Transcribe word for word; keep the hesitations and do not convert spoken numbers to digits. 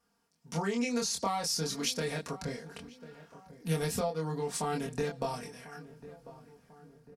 bringing the spices which they had prepared. Yeah, they thought they were going to find a dead body there.